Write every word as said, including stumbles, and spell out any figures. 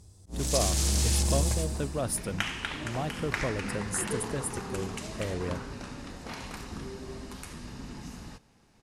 Dubar is part of the Ruston Micropolitan Statistical Area.